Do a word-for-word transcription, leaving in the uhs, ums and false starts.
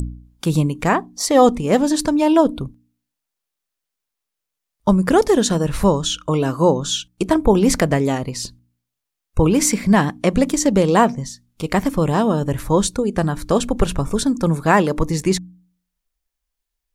και γενικά σε ό,τι έβαζε στο μυαλό του. Ο μικρότερος αδερφός, ο Λαγός, ήταν πολύ σκανταλιάρης. Πολύ συχνά έμπλεκε σε μπελάδες και κάθε φορά ο αδερφός του ήταν αυτός που προσπαθούσε να τον βγάλει από τις δύσκολες.